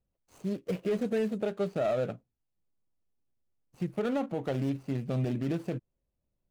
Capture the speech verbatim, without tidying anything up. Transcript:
Sí, es que eso también es otra cosa. A ver, si fuera un apocalipsis donde el virus se